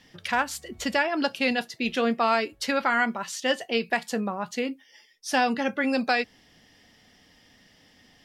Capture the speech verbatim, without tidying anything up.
Podcast. Today I'm lucky enough to be joined by two of our ambassadors, Yvette and Martin. So I'm going to bring them both